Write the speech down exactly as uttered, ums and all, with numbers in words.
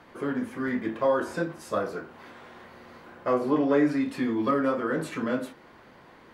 thirty-three guitar synthesizer. I was a little lazy to learn other instruments.